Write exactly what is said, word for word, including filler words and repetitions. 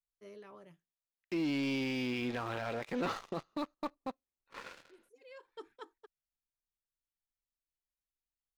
de la hora. Y no, la verdad que no. ¿En serio?